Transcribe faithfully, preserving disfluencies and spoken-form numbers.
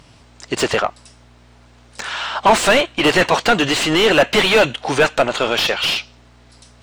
et cetera. Enfin, il est important de définir la période couverte par notre recherche.